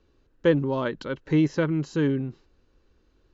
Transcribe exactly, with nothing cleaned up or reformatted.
Ben White at P seven soon.